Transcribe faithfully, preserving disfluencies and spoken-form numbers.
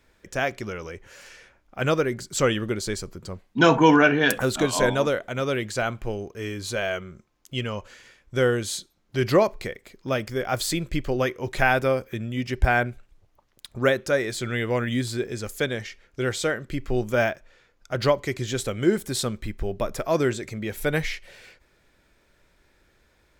spectacularly. Another, ex- sorry, you were going to say something, Tom. No, go right ahead. I was going to say another another example is, um, you know, there's the drop kick. Like the, I've seen people like Okada in New Japan, Red Titus in Ring of Honor uses it as a finish. There are certain people that a drop kick is just a move to some people, but to others it can be a finish.